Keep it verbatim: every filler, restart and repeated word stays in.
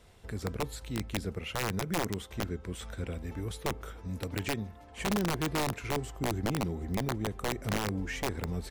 Забродский, які запрашае на беларускі выпуск Радыё Беласток. Добры дзень. Сёння наведаем Чыжоўскую гміну, гміну, у якой амаль усе грамадскія